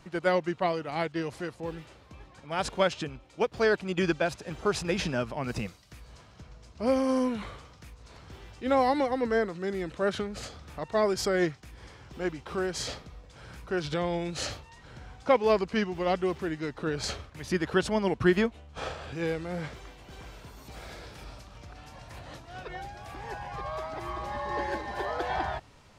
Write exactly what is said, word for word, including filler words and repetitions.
that that would be probably the ideal fit for me. And last question, what player can you do the best impersonation of on the team? Um, you know, I'm a, I'm a man of many impressions. I'll probably say maybe Chris, Chris Jones, a couple other people, but I do a pretty good Chris. Can we see the Chris one, little preview? Yeah, man.